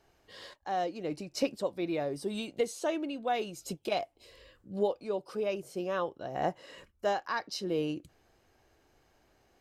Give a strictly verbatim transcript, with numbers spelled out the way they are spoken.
uh, you know, do TikTok videos, or you, there's so many ways to get what you're creating out there that actually